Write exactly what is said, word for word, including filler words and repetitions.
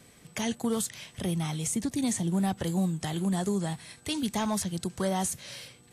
cálculos renales. Si tú tienes alguna pregunta, alguna duda, te invitamos a que tú puedas